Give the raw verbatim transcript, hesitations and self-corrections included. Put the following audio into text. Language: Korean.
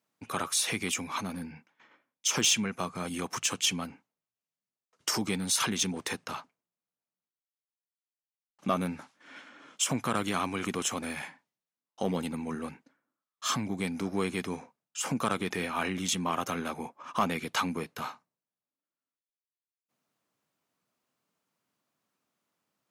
손가락 세 개 중 하나는 철심을 박아 이어 붙였지만 두 개는 살리지 못했다. 나는 손가락이 아물기도 전에 어머니는 물론 한국의 누구에게도 손가락에 대해 알리지 말아달라고 아내에게 당부했다.